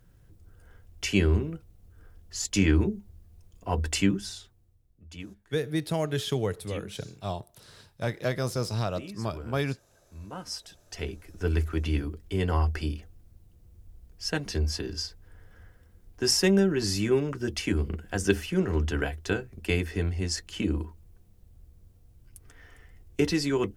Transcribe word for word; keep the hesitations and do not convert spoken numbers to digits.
tune, stew, obtuse, duke. Vi, vi tar the short version. Ja. Jag, jag kan säga så här att ma- majorit- must take the liquid U in R P. Sentences. The singer resumed the tune as the funeral director gave him his cue. It is your